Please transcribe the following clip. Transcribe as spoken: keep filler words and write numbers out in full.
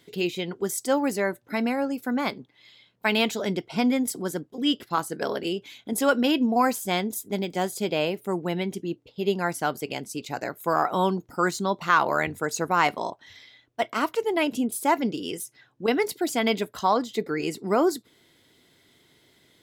Education was still reserved primarily for men. Financial independence was a bleak possibility, and so it made more sense than it does today for women to be pitting ourselves against each other for our own personal power and for survival. But after the nineteen seventies, women's percentage of college degrees rose